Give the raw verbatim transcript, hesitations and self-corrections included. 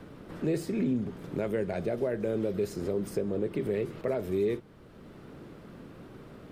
nesse limbo, na verdade, aguardando a decisão de semana que vem para ver